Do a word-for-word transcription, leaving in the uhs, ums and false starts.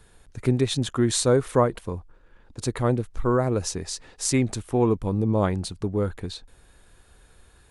The conditions grew so frightful that a kind of paralysis seemed to fall upon the minds of the workers.